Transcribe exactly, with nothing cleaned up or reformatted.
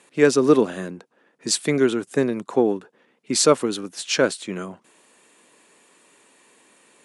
He has a little hand. His fingers are thin and cold. He suffers with his chest, you know.